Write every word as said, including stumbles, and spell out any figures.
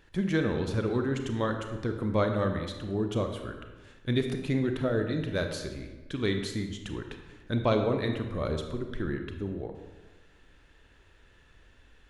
Two generals had orders to march with their combined armies towards Oxford, and if the king retired into that city, to lay siege to it, and by one enterprise put a period to the war.